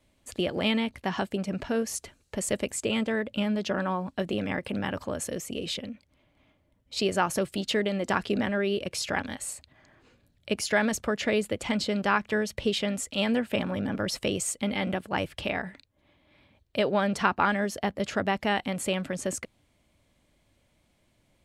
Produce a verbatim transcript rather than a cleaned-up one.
The Atlantic, the Huffington Post, Pacific Standard, and the Journal of the American Medical Association. She is also featured in the documentary Extremis. Extremis portrays the tension doctors, patients, and their family members face in end-of-life care. It won top honors at the Tribeca and San Francisco